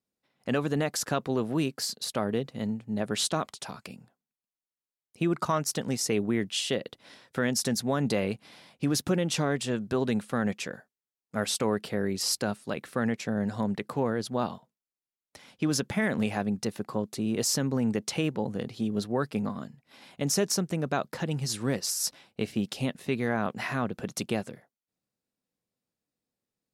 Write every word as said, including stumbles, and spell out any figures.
and over the next couple of weeks started and never stopped talking. He would constantly say weird shit. For instance, one day, he was put in charge of building furniture. Our store carries stuff like furniture and home decor as well. He was apparently having difficulty assembling the table that he was working on, and said something about cutting his wrists if he can't figure out how to put it together.